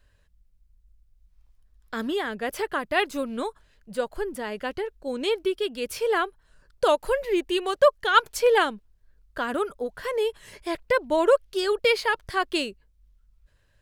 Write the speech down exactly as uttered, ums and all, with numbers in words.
আমি আগাছা কাটার জন্য যখন জায়গাটার কোণের দিকে গেছিলাম তখন রীতিমতো কাঁপছিলাম, কারণ ওখানে একটা বড় কেউটে সাপ থাকে।